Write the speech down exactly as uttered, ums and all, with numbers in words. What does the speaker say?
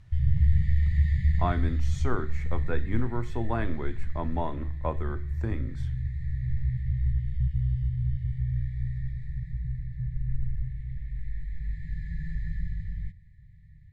I'm in search of that universal language among other things.